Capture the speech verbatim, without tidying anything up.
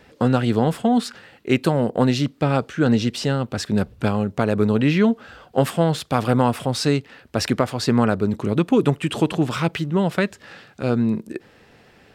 En arrivant en France, étant en Égypte pas plus un Égyptien parce qu'il n'a pas, pas la bonne religion, en France pas vraiment un Français parce que pas forcément la bonne couleur de peau. Donc tu te retrouves rapidement en fait euh,